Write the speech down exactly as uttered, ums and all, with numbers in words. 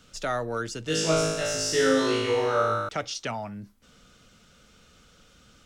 Star Wars, that this wasn't necessarily your touchstone.